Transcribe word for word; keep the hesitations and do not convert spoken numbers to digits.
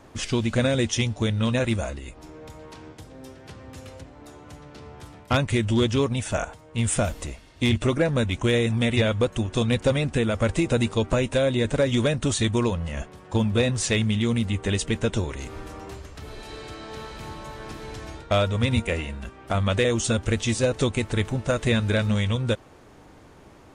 Show di Canale cinque non ha rivali. Anche due giorni fa, infatti, il programma di Que Emery ha abbattuto nettamente la partita di Coppa Italia tra Juventus e Bologna, con ben sei milioni di telespettatori. A Domenica In, Amadeus ha precisato che tre puntate andranno in onda